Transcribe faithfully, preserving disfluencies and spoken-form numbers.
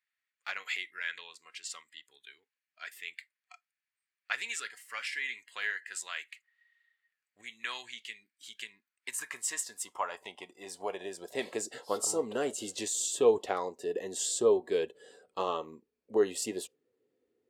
I don't hate Randall as much as some people do. I think, I think he's like a frustrating player because like we know he can, he can. It's the consistency part. I think it is what it is with him because on some nights he's just so talented and so good. Um, where you see this